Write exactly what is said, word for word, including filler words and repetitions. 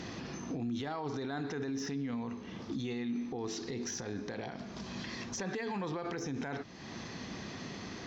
Humillaos delante del Señor y Él os exaltará. Santiago nos va a presentar